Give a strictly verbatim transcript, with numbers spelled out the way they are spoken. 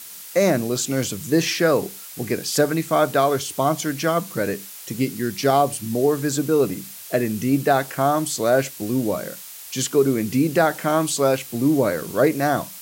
And listeners of this show will get a seventy-five dollars sponsored job credit to get your jobs more visibility at Indeed.com slash Blue Wire. Just go to Indeed.com slash Blue Wire right now